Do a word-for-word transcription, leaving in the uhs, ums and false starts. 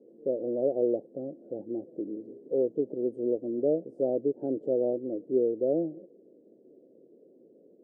və onlara Allahdan rəhmət diliyirik. Ordu quruculuğunda zabit həmkarlarımla bir yerdə